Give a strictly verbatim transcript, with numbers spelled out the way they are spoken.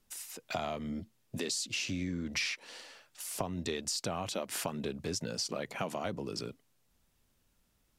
um, this huge funded startup funded business? Like, how viable is it?